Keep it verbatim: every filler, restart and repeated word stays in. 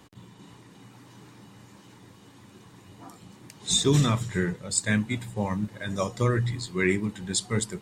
Soon after, a stampede formed and the authorities were able to disperse the crowd.